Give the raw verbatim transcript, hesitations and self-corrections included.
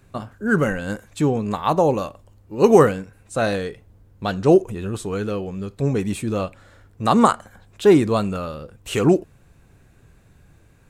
啊，日本人就拿到了俄国人在满洲，也就是所谓的我们的东北地区的南满这一段的铁路。